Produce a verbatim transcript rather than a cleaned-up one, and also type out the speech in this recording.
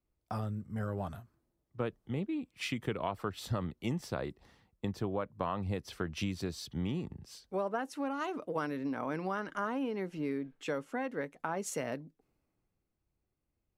on marijuana. But maybe she could offer some insight into what bong hits for Jesus means. Well, that's what I wanted to know. And when I interviewed Joe Frederick, I said,